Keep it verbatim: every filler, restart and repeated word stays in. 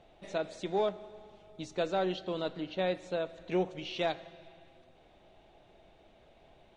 от всего и сказали, что он отличается в трех вещах.